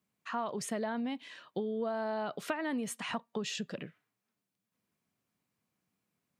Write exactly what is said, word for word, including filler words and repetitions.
وسلامة وفعلا يستحقوا الشكر.